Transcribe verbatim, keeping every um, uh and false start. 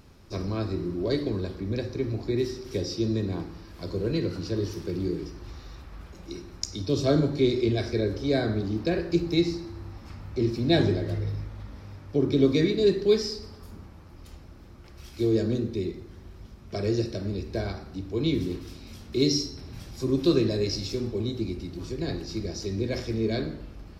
Armadas del Uruguay como las primeras tres mujeres que ascienden a, a coronel, oficiales superiores. Y, y todos sabemos que en la jerarquía militar este es el final de la carrera, porque lo que viene después, que obviamente para ellas también está disponible, es fruto de la decisión política e institucional, es decir, ascender a general